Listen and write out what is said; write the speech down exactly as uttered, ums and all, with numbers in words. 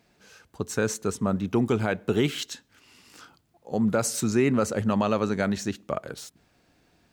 Prozess, dass man die Dunkelheit bricht, um das zu sehen, was eigentlich normalerweise gar nicht sichtbar ist.